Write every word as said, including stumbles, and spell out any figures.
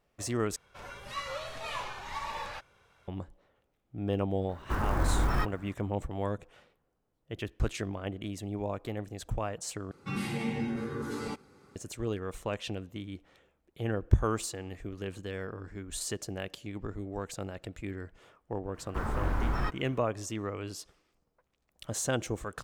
zeros. Minimal house whenever you come home from work. It just puts your mind at ease when you walk in. Everything's quiet, serene. It's, it's really a reflection of the inner person who lives there, or who sits in that cube, or who works on that computer, or works on their phone. The, the inbox zero is essential for